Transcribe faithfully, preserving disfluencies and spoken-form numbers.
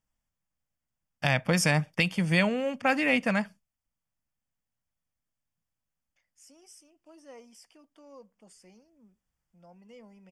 É, pois é. Tem que ver um pra direita, né? Sim, sim, pois é, isso que eu tô, tô sem nome nenhum em